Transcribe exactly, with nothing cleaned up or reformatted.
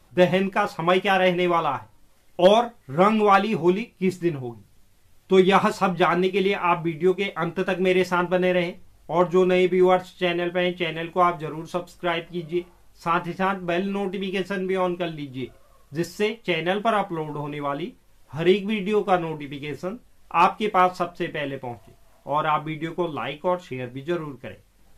दहन का समय क्या रहने वाला है और रंग वाली होली किस दिन होगी। तो यह सब जानने के लिए आप वीडियो के अंत तक मेरे साथ बने रहें और जो नए व्यूअर्स चैनल पर हैं चैनल को आप जरूर सब्सक्राइब कीजिए, साथ ही साथ बेल नोटिफिकेशन भी ऑन कर लीजिए, जिससे चैनल पर अपलोड होने वाली हर एक वीडियो का नोटिफिकेशन आपके पास सबसे पहले पहुंचे। और आप वीडियो को लाइक और शेयर भी जरूर करें।